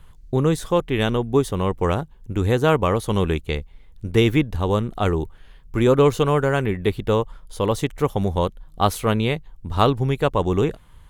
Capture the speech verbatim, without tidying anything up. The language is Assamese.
ঊনৈশ শ তিৰানব্বৈ চনৰ পৰা দুহেজাৰ বাৰ চনলৈকে ডেভিড ধাৱন আৰু প্ৰিয়দৰ্শনৰ দ্বাৰা নিৰ্দ্দেশিত চলচ্চিত্ৰসমূহত আসৰানীয়ে ভাল ভূমিকা পাবলৈ